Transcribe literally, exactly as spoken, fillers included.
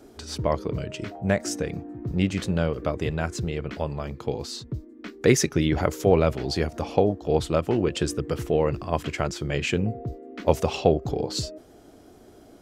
sparkle emoji. Next thing, I need you to know about the anatomy of an online course. Basically, you have four levels. You have the whole course level, which is the before and after transformation of the whole course.